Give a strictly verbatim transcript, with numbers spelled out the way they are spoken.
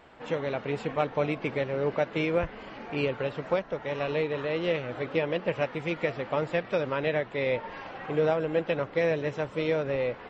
Que la principal política es la educativa y el presupuesto, que es la ley de leyes, efectivamente ratifica ese concepto, de manera que indudablemente nos queda el desafío de